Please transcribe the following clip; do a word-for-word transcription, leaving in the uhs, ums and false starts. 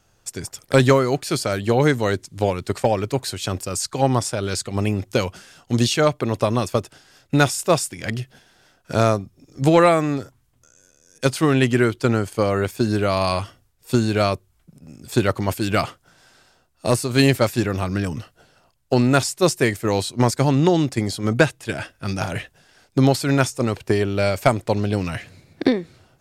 Jag är också så här, jag har ju varit valet och kvalet också, känt så här, ska man sälja eller ska man inte? Och om vi köper något annat, för att nästa steg, eh, våran, jag tror den ligger ute nu för fyra komma fyra. Alltså för ungefär fyra komma fem miljoner. Och nästa steg för oss, om man ska ha någonting som är bättre än det här, då måste du nästan upp till femton miljoner. Mm.